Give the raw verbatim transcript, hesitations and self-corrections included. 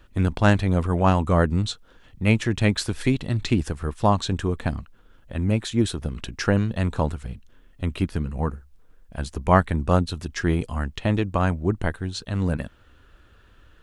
In the planting of her wild gardens, nature takes the feet and teeth of her flocks into account, and makes use of them to trim and cultivate, and keep them in order, as the bark and buds of the tree are tended by woodpeckers and linnet.